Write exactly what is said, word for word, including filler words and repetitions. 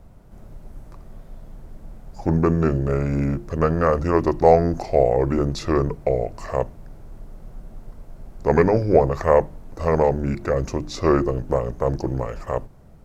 คุณเป็นหนึ่งในพนักงานที่เราจะต้องขอเรียนเชิญออกครับแต่ไม่ต้องห่วงนะครับทางเรามีการชดเชยต่างๆตามกฎหมายครับ